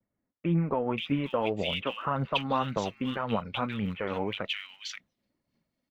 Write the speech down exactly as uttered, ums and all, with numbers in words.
邊個會知道黃竹坑深灣道邊間雲吞麵最好食